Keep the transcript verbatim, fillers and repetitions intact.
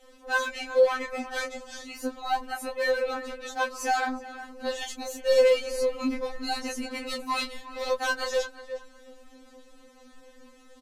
Amigo, amigo, verdade, justiça, falado na sabedoria, longe do estado do Ceará. A gente considera isso muito importante, assim que foi colocado na gente.